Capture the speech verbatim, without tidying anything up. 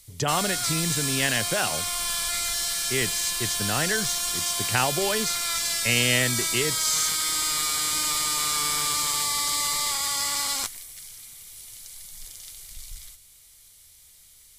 dominant teams in the N F L. It's it's the Niners, it's the Cowboys, and it's